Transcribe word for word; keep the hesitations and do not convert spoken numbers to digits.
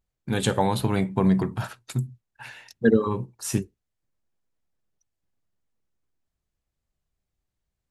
Nos chocamos por mi, por mi culpa. Pero sí.